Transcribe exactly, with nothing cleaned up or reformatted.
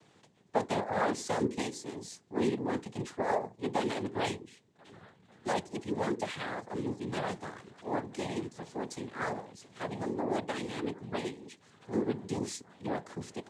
but there are some cases where you want to control your daily range. Like if you want to have a movie marathon or a game for fourteen hours, having a more dynamic range will reduce your acoustic